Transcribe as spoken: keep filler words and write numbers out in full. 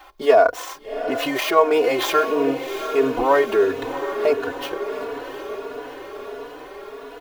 Yes, if you show me a certain embroidered handkerchief.